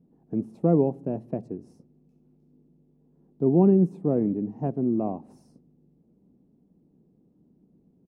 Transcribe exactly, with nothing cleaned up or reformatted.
and throw off their fetters. The one enthroned in heaven laughs.